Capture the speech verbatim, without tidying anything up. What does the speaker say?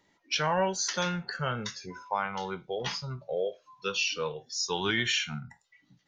Charleston County finally bought an off-the-shelf solution.